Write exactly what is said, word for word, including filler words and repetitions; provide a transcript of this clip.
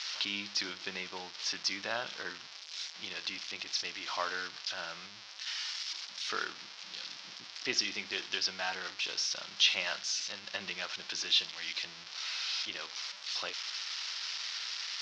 lucky to have been able to do that, or you know, do you think it's maybe harder um, for? You know, basically, you think that there's a matter of just um, chance and ending up in a position where you can, you know, play.